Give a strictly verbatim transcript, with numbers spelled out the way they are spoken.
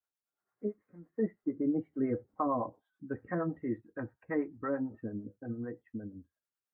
It consisted initially of parts the counties of Cape Breton and Richmond.